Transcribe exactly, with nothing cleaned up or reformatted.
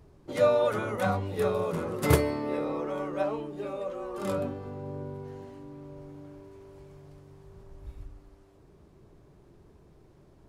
You're around, you're around, you're around, you're around.